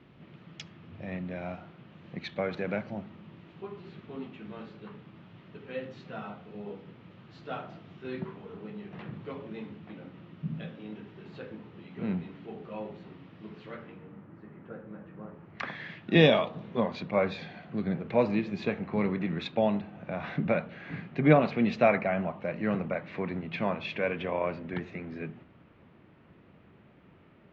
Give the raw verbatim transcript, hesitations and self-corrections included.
and uh, exposed our backline. What disappointed you most, the, the bad start or start to the third quarter when you got within, you know, at the end of the second quarter, you got mm. within four goals and looked threatening as if you take the match away? Yeah, well, I suppose looking at the positives, the second quarter we did respond, uh, but to be honest, when you start a game like that, you're on the back foot and you're trying to strategise and do things that